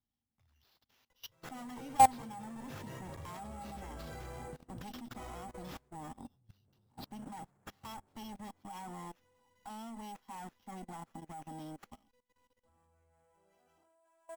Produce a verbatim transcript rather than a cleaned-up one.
Come rivolgono alla musica autumnale, the beautiful autumn floral. I think my top favorite flower always has cherry blossoms as a mainstay.